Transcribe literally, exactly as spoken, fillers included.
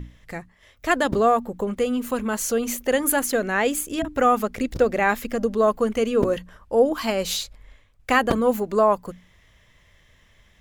Cada bloco contém informações transacionais e a prova criptográfica do bloco anterior, ou hash. Cada novo bloco